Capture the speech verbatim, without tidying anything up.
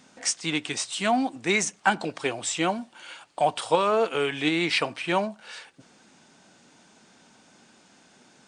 Il est question des incompréhensions entre les champions